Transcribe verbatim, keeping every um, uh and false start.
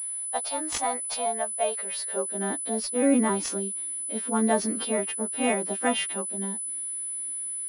A ten cent tin of baker's coconut does very nicely if one doesn't care to prepare the fresh coconut.